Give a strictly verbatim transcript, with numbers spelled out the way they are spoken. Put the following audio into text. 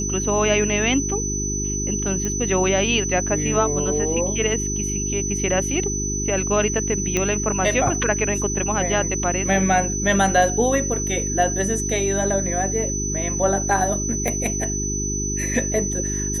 incluso hoy hay un evento, entonces pues yo voy a ir, ya casi vamos, no sé si Yo, quieres, quisi- que quisieras ir, si algo ahorita te envío la información, pues epa, para que nos encontremos allá, ¿te me, me, parece? man- me mandas Ubi porque las veces que he ido a la Univalle me he embolatado. Entonces,